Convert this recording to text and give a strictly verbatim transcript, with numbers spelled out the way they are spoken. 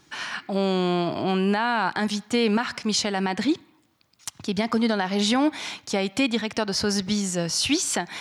On, on a invité Marc-Michel Amadry, qui est bien connu dans la région, qui a été directeur de Sotheby's Suisse